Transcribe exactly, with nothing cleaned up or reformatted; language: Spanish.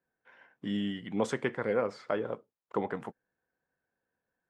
Y no sé qué carreras haya como que enfo